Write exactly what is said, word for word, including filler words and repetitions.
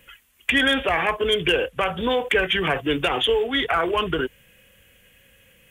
Killings are happening there, but no curfew has been done. So we are wondering,